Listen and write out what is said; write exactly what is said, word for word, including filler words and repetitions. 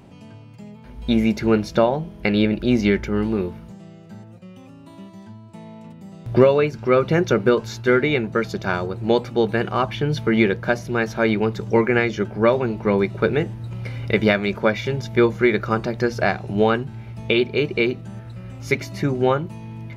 Easy to install and even easier to remove. Growace grow tents are built sturdy and versatile with multiple vent options for you to customize how you want to organize your grow and grow equipment. If you have any questions, feel free to contact us at one eight eight eight, six two one,